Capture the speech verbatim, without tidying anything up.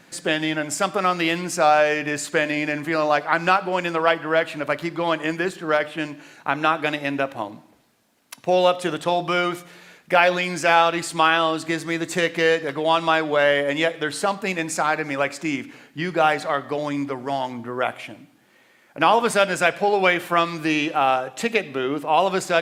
spinning and something on the inside is spinning and feeling like I'm not going in the right direction. If I keep going in this direction, I'm not going to end up home. Pull up to the toll booth. Guy leans out, he smiles, gives me the ticket, I go on my way, and yet there's something inside of me like, Steve, you guys are going the wrong direction. And all of a sudden, as I pull away from the uh, ticket booth, all of a sudden,